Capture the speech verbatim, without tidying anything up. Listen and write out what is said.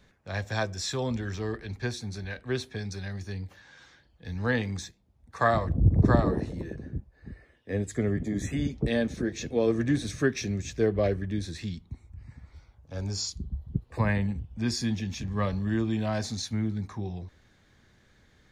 I have to have the cylinders and pistons and wrist pins and everything and rings cryo, cryo heated. And it's going to reduce heat and friction. Well, it reduces friction, which thereby reduces heat. And this plane, this engine should run really nice and smooth and cool.